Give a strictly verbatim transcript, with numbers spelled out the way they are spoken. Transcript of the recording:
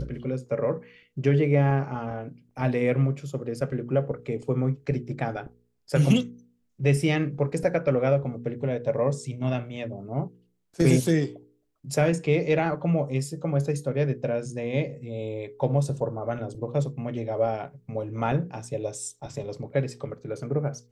películas de terror. Yo llegué a, a, a leer mucho sobre esa película porque fue muy criticada. O sea, como decían, ¿por qué está catalogada como película de terror si no da miedo, no? Sí, sí, sí. ¿Sabes qué? Era como, es como esta historia detrás de eh, cómo se formaban las brujas o cómo llegaba como el mal hacia las, hacia las mujeres y convertirlas en brujas.